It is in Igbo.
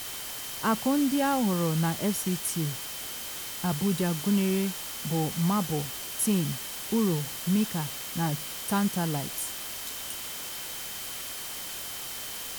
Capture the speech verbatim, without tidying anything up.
Akụ ndị a hụrụ na F C T Abuja gụnyere bụ Marble, Tin, Uro, Mica na Tantalite.